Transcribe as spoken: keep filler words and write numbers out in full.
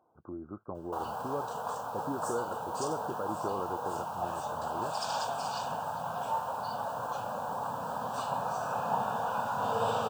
του είδους, τον Warren Stewart, ο οποίος το έγραψε κιόλας και παρήχε όλα τα υπογραφημένα σενάρια.